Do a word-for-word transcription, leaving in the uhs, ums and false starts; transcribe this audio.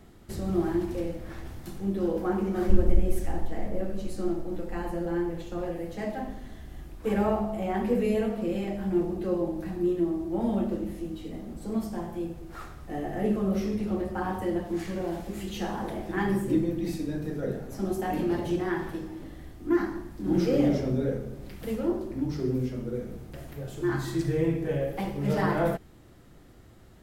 Sono anche appunto anche di madrelingua tedesca, cioè è vero che ci sono appunto Casel, Langer, Scheurer eccetera, però è anche vero che hanno avuto un cammino molto difficile, non sono stati eh, riconosciuti come parte della cultura ufficiale, anzi sono stati emarginati, ma non Lucio è vero. Prego? Lucio Lucio Andrea. Ah, dissidente. Eh, esatto.